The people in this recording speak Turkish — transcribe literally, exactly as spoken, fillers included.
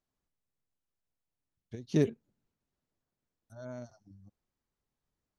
Peki, he,